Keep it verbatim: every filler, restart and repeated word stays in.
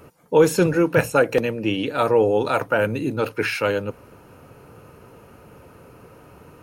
Oes unrhyw bethau gennym ni ar ôl ar ben un o'r grisiau yn y bôn?